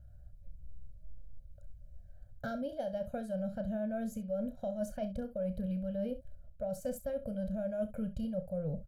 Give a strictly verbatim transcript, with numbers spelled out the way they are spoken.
আমি লাডাখৰ জনসাধাৰণৰ জীৱন সহজসাধ্য কৰি তুলিবলৈ প্ৰচেষ্টাৰ কোনো ধৰণৰ ত্ৰুটি নকৰোঁ